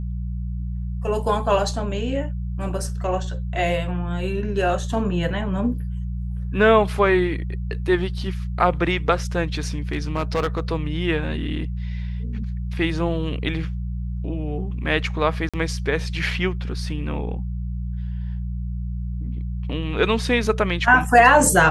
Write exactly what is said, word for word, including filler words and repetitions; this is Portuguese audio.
Colocou uma colostomia, uma bolsa de colostomia, é uma ileostomia, né? O nome? Não, foi. Teve que abrir bastante, assim. Fez uma toracotomia e fez um. Ele. O médico lá fez uma espécie de filtro, assim, no. Um, eu não sei exatamente Ah, como. foi azar.